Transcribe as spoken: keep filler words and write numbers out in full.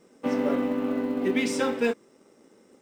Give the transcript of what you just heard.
It'd be something.